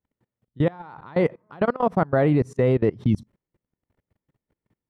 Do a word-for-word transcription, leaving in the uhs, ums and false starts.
Yeah, I, I don't know if I'm ready to say that he's